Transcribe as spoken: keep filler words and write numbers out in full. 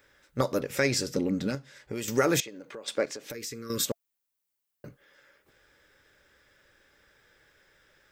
Not that it fazes the Londoner, who is relishing the prospect of facing Arsenal.